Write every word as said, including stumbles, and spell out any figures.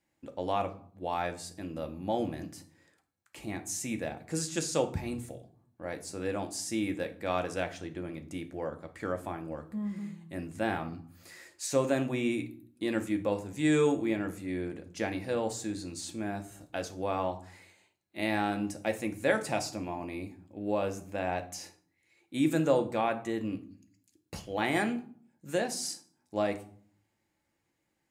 A lot of wives in the moment can't see that because it's just so painful, right? So they don't see that God is actually doing a deep work, a purifying work mm-hmm. in them. So then we interviewed both of you. We interviewed Jenny Hill, Susan Smith as well. And I think their testimony was that even though God didn't plan this, like